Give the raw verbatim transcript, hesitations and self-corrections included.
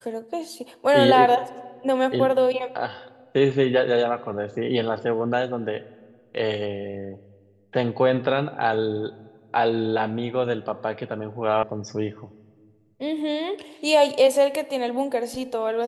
Creo que sí. Bueno, la Y, verdad, no me y- acuerdo bien. ah, sí, sí, ya, ya, ya me acordé, sí. Y en la segunda es donde eh, te encuentran al, al amigo del papá que también jugaba con su hijo. Ujú. Y ahí es el que tiene el bunkercito o algo